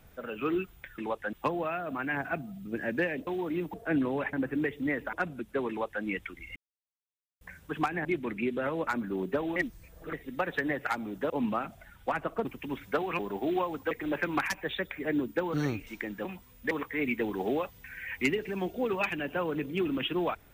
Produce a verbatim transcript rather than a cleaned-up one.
الرجل الوطني هو معناها اب من اباء الدول. يمكن انه احنا ما ثماش ناس اب الدول الوطنيه التونسيه، مش معناها في بورقيبه هو عملوا دول، برشا ناس عملوا دول امه، واعتقد تونس دور هو والدول ما ثم حتى شك في انه الدور الرئيسي كان دور الدول القيادي دوره هو. لذلك لما نقولوا احنا تو نبنيو المشروع